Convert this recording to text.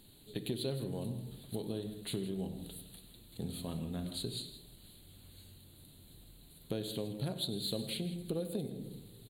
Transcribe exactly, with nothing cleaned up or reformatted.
It gives everyone what they truly want in the final analysis, based on perhaps an assumption, but I think